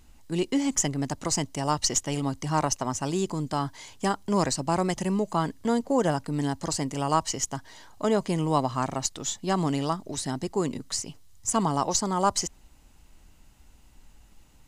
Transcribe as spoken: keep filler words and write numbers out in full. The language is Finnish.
Yli yhdeksänkymmentä prosenttia lapsista ilmoitti harrastavansa liikuntaa ja nuorisobarometrin mukaan noin kuudellakymmenellä prosentilla lapsista on jokin luova harrastus ja monilla useampi kuin yksi. Samalla osana lapsista